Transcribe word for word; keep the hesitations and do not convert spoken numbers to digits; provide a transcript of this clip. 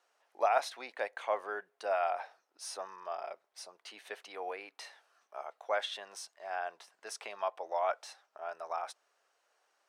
Last week I covered uh, some uh, some T fifty oh eight uh, questions, and this came up a lot uh, in the last